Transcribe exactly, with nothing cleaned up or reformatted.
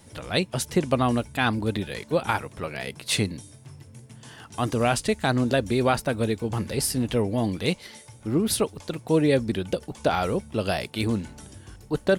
तलाई अस्थिर बनाउन काम गरिरहेको आरोप लगाएकी छिन्। अन्तर्राष्ट्रिय कानुनलाई बेवास्ता गरेको भन्दै सेनेटर वाङले रुस र उत्तर कोरिया विरुद्ध उक्त आरोप लगाएकी हुन्। उत्तर